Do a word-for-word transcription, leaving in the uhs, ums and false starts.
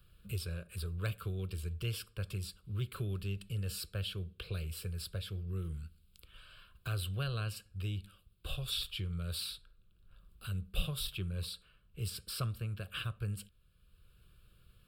is a is a record, is a disc that is recorded in a special place, in a special room, as well as the posthumous. And posthumous is something that happens